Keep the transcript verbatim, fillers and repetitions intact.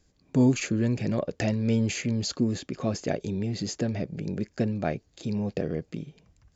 both children cannot attend mainstream schools because their immune systems have been weakened by chemotherapy